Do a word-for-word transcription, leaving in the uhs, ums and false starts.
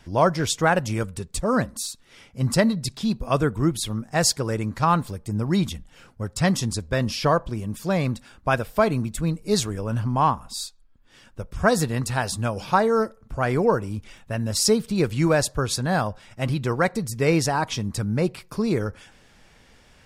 larger strategy of deterrence intended to keep other groups from escalating conflict in the region, where tensions have been sharply inflamed by the fighting between Israel and Hamas. The president has no higher priority than the safety of U S personnel, and he directed today's action to make clear